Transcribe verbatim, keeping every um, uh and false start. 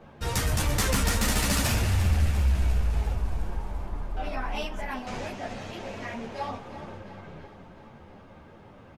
Bây giờ em sẽ là người quyết định quyết định này được chưa?